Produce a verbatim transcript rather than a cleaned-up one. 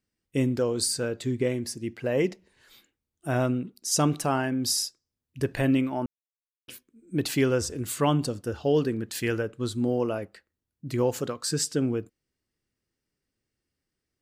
in those uh, two games that he played. Um, sometimes, depending on midfielders in front of the holding midfielder, it was more like the orthodox system with